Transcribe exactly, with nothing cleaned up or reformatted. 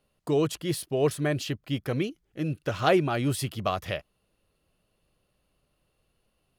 Coach کی sports مین شپ کی کمی انتہائی مایوسی کی بات ہے۔